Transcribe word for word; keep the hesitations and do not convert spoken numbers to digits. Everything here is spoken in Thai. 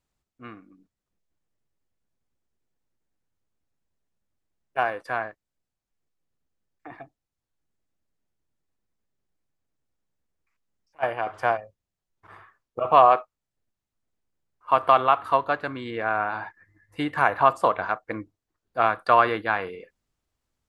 อืมใช่ใช่ใช่ครับใช่แล้วพอพอตอนรับเขาก็จะมีอ่าที่ถ่ายทอดสดอะครับเป็นอ่าจอใหญ่